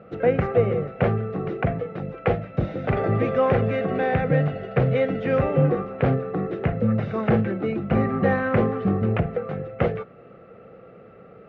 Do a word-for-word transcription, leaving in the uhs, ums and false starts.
Bass band. We gonna get married in June. Gonna be getting down.